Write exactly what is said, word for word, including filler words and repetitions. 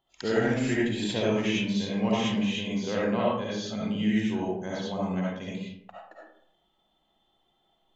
Current fridges, televisions and washing machines are not as unusual as one might think.